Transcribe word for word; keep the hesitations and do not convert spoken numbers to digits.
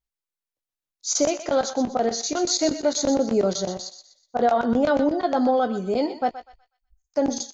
Sé que les comparacions sempre són odioses, però n'hi ha una de molt evident per a que ens